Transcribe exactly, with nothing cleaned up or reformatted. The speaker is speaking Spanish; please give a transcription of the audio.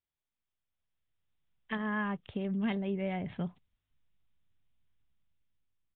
Ah, qué mala idea eso.